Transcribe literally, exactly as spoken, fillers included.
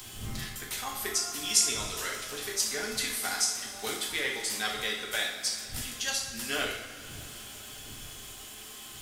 The car fits easily on the road, but if it's going too fast, it won't be able to navigate the bends. You just know